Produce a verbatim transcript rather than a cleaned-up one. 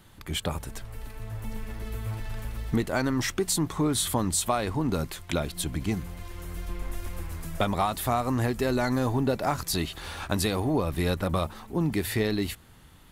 gestartet. Mit einem Spitzenpuls von zweihundert gleich zu Beginn. Beim Radfahren hält er lange hundertachtzig, ein sehr hoher Wert, aber ungefährlich